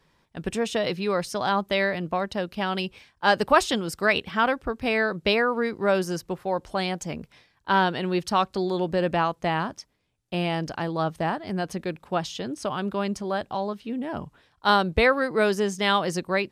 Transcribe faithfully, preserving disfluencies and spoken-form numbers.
And Patricia, if you are still out there in Bartow County, uh, the question was great. How to prepare bare root roses before planting. Um, and we've talked a little bit about that. And I love that. And that's a good question. So I'm going to let all of you know. Um, bare root roses now is a great